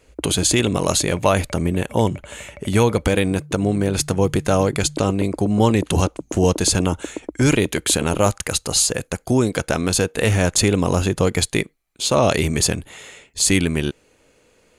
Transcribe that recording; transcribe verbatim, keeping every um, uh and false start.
se silmälasien vaihtaminen on. Joogaperinnettä mun mielestä voi pitää oikeastaan niin kuin monituhatvuotisena yrityksenä ratkaista se, että kuinka tämmöiset eheät silmälasit oikeasti saa ihmisen silmille.